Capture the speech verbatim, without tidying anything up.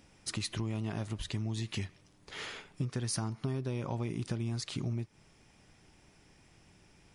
strujanja evropske muzike. Interesantno je da je ovaj italijanski umetnik